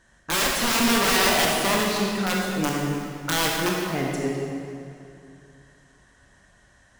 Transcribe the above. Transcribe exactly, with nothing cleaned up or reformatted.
I tell Mariah as soon as she comes in, I've repented.